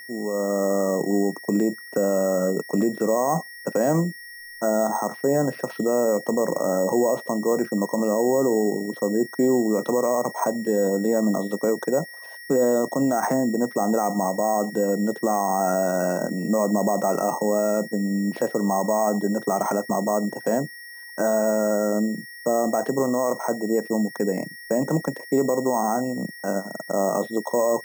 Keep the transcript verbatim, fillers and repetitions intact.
و- وبكلية آه، كلية زراعة. أنت فاهم؟ آه، حرفيا الشخص ده يعتبر آه، هو أصلا جاري في المقام الأول وصديقي، ويعتبر أقرب حد ليا من أصدقائي وكده. آه، كنا أحيانا بنطلع نلعب مع بعض، آه، بنطلع آه، نقعد مع بعض على القهوة، بنسافر مع بعض، نطلع رحلات مع بعض. أنت فاهم؟ آه، فبعتبره إنه أقرب حد ليا في يوم وكده يعني. فأنت ممكن تحكي لي برضو عن آه، آه، أصدقائك